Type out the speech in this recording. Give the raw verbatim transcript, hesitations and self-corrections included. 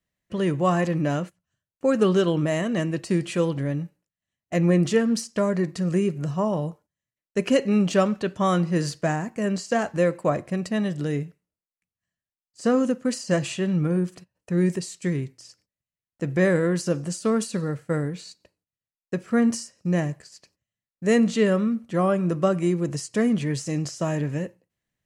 wide enough for the little man and the two children, and when Jim started to leave the hall, the kitten jumped upon his back and sat there quite contentedly. So the procession moved through the streets, the bearers of the sorcerer first, the prince next, then Jim drawing the buggy with the strangers inside of it,